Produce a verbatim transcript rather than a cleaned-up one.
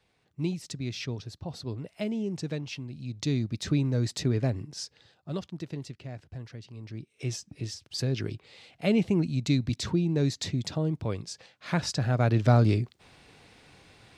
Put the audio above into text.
needs to be as short as possible. And any intervention that you do between those two events, and often definitive care for penetrating injury is, is surgery, anything that you do between those two time points has to have added value.